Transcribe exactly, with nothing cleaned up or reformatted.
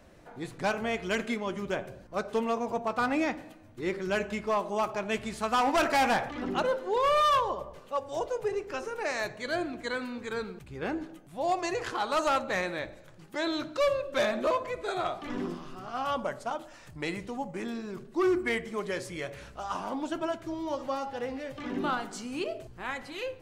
इस घर में एक लड़की मौजूद है और तुम लोगों को पता नहीं है, एक लड़की को अगवा करने की सजा उम्र कैद है। अरे वो वो तो मेरी कजन है, किरण किरण किरण किरण वो मेरी खालाजाद बहन है, बिल्कुल बहनों की तरह। हाँ भट्ट साहब, मेरी तो वो बिल्कुल बेटियों जैसी है, हम उसे भला क्यों अगवा करेंगे? माँ जी। हाँ जी,